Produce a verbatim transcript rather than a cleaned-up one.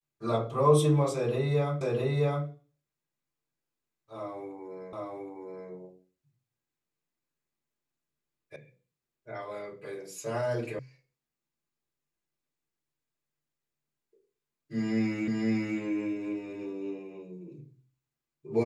La próxima sería, sería, um, um, déjame pensar que mm,